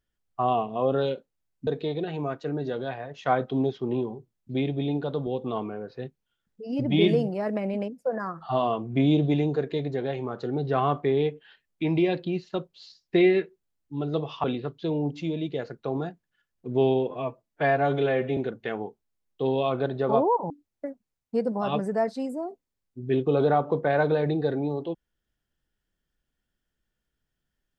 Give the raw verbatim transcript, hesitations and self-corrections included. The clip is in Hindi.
हाँ, और इधर के एक ना हिमाचल में जगह है, शायद तुमने सुनी हो। बीर बिलिंग का तो बहुत नाम है वैसे। वीर बीर बिलिंग यार मैंने नहीं सुना। हाँ, बीर बिलिंग करके एक जगह है हिमाचल में, जहाँ पे इंडिया की सबसे मतलब हाली सबसे ऊंची वाली कह सकता हूँ मैं, वो पैराग्लाइडिंग करते हैं वो। तो अगर जब आप ओ, ये तो बहुत आप मजेदार चीज है। बिल्कुल, अगर आपको पैराग्लाइडिंग करनी हो तो